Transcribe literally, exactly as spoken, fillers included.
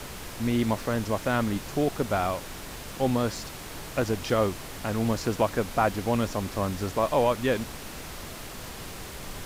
me, my friends, my family talk about almost as a joke and almost as like a badge of honor sometimes. It's like, oh yeah,